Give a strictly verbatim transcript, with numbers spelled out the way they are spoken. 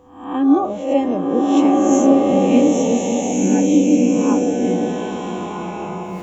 I'm not a fan of group chats, so it is hard to have them.